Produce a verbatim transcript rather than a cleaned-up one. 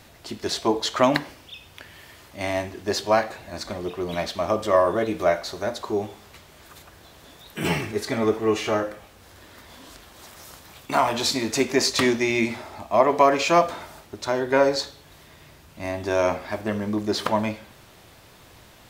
Keep the spokes chrome and this black, and it's going to look really nice. My hubs are already black, so that's cool. It's going to look real sharp. Now I just need to take this to the auto body shop, the tire guys, and uh, have them remove this for me.